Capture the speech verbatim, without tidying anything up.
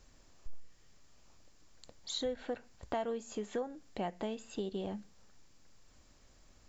шифр второй сезон пятая серия